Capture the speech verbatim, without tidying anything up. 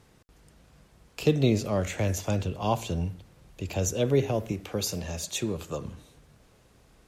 Kidneys are transplanted often because every healthy person has two of them.